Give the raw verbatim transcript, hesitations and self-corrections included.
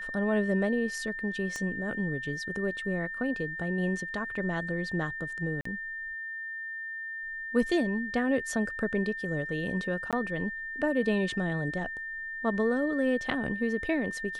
on one of the many circumjacent mountain ridges with which we are acquainted by means of Doctor Madler's map of the moon. Within, down it sunk perpendicularly into a cauldron about a Danish mile in depth, while below lay a town whose appearance we